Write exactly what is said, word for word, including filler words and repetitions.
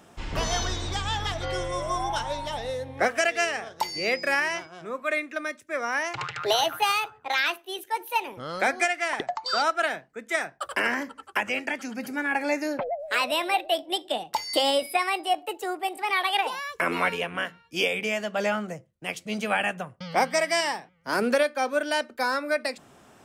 ఏట్రా నువ్వు కూడా ఇంట్లో మర్చిపోయావా? లేదు సార్, రాసి తీసుకొచ్చాను. కక్కరక సూపర్, కూర్చో. అదేంట్రా చూపించమని అడగలేదు? అదే మరి టెక్నిక్, చేసామని చెప్తే చూపించమని అడగరే. అమ్మడి అమ్మ, ఈ ఐడియా ఏదో భలే ఉంది, నెక్స్ట్ నుంచి వాడేద్దాం. కక్కరక అందరూ కబుర్లాపి కామ్గా టెక్స్ట్